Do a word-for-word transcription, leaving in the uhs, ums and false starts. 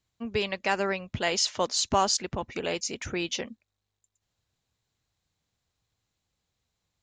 long been a gathering place for the sparsely populated region.